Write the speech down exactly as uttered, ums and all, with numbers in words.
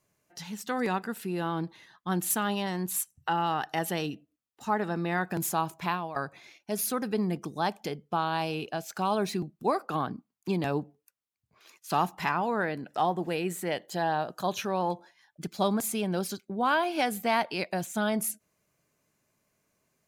historiography on on science uh, as a part of American soft power has sort of been neglected by uh, scholars who work on, you know, soft power and all the ways that uh, cultural diplomacy and those. Why has that uh, science